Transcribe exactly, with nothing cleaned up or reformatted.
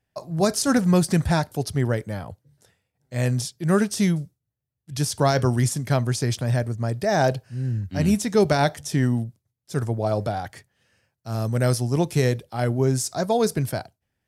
what's sort of most impactful to me right now? And in order to describe a recent conversation I had with my dad, mm-hmm. I need to go back to sort of a while back. Um, when I was a little kid, I was, I've always been fat.